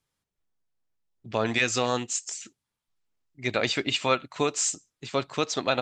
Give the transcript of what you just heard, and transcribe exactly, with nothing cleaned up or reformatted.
Wollen wir sonst, genau, ich, ich wollte kurz, ich wollte kurz mit meiner